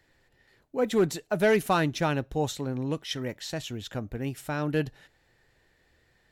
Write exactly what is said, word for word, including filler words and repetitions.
Wedgwood's a very fine china, porcelain and luxury accessories company founded